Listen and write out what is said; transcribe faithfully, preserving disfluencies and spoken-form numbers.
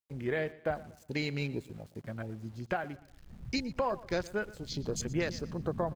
in diretta, streaming sui nostri canali digitali, in podcast sul sito s b s punto com